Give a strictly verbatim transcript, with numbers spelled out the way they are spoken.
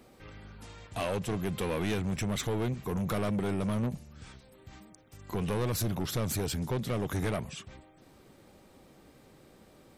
a otro que todavía es mucho más joven, con un calambre en la mano, con todas las circunstancias en contra, lo que queramos.